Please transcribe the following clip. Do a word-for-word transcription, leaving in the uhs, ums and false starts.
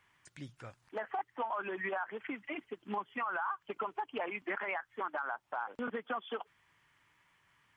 Explique. Le fait qu'on lui a refusé cette motion-là, c'est comme ça qu'il y a eu des réactions dans la salle. Nous étions sur